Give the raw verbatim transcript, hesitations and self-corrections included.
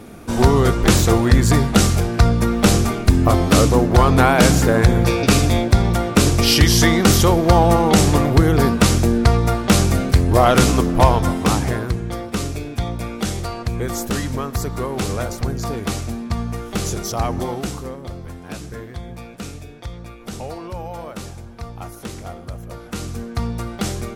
Would be so easy, another one night stand. She seems so warm and willing, right in the palm of my hand. It's three months ago, last Wednesday, since I woke up in that bed. Oh Lord, I think I love her.